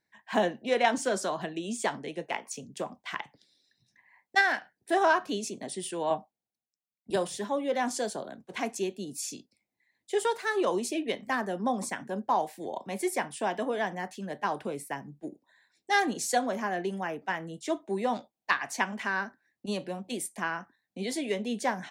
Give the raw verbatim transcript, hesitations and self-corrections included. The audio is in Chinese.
很月亮射手很理想的一个感情状态。那最后要提醒的是说，有时候月亮射手的人不太接地气，就是说他有一些远大的梦想跟抱负哦，每次讲出来都会让人家听得倒退三步。那你身为他的另外一半，你就不用打枪他，你也不用 diss 他，你就是原地站好，